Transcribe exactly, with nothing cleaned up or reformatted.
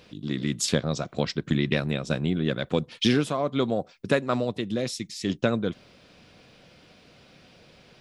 les, les différentes approches depuis les dernières années. Là, il y avait pas de... J'ai juste hâte, là, mon... peut-être ma montée de lait, c'est que c'est le temps de